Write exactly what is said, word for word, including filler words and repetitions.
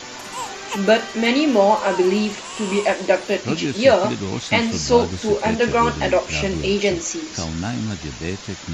But many more are believed to be abducted each year and sold to underground adoption agencies.